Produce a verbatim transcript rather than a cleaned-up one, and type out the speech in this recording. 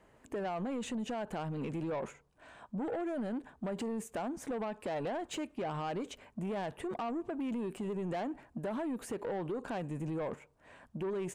devamlı yaşanacağı tahmin ediliyor. Bu oranın Macaristan, Slovakya ile Çekya hariç diğer tüm Avrupa Birliği ülkelerinden daha yüksek olduğu kaydediliyor. Dolayısıyla